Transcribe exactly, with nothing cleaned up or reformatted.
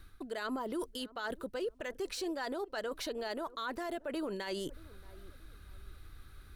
గ్రామాలు ఈ పార్కుపై ప్రత్యక్షంగానో పరోక్షంగానో ఆధారపడి ఉన్నాయి.